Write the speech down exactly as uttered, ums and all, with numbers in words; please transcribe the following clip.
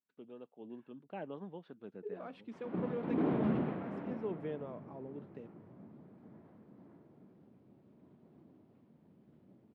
problema na coluna, problema... cara, nós não vamos ser do planeta Terra. Eu acho que isso é um problema tecnológico que vai se resolvendo ao, ao longo do tempo.